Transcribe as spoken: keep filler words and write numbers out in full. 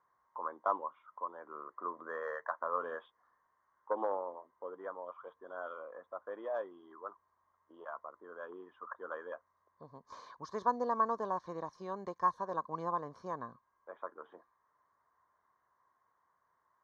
comentamos con el Club de Cazadores cómo podríamos gestionar esta feria y bueno, y a partir de ahí surgió la idea. Uh-huh. Ustedes van de la mano de la Federación de Caza de la Comunidad Valenciana. Exacto, sí.